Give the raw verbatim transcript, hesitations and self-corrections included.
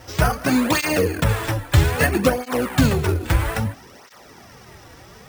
Something weird, and it don't look good.